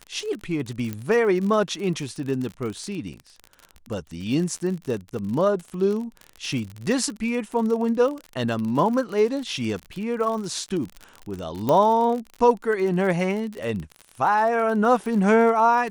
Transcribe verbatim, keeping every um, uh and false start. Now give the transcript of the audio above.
She appeared to be very much interested in the proceedings, but the instant that the mud flew, she disappeared from the window, and a moment later she appeared on the stoop with a long poker in her hand and fire enough in her eye